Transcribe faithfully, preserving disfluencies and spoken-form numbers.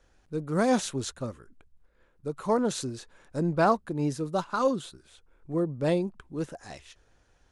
The grass was covered. The cornices and balconies of the houses were banked with ash.